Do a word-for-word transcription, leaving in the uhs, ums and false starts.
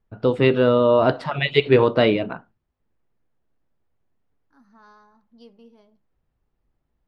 तो फिर अ, अच्छा मैजिक भी होता ही है ना। हाँ ये भी है।